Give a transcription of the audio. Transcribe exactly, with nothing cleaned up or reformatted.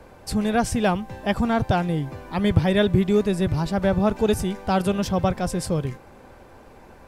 শুনেরা ছিলাম, এখন আর তা নেই। আমি ভাইরাল ভিডিওতে যে ভাষা ব্যবহার করেছি তার জন্য সবার কাছে সরি।